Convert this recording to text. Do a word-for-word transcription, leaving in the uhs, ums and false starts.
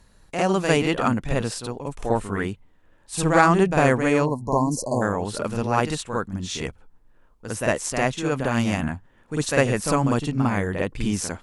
elevated on a pedestal of porphyry, surrounded by a rail of bronze arrows of the lightest workmanship, was that statue of Diana which they had so much admired at Pisa.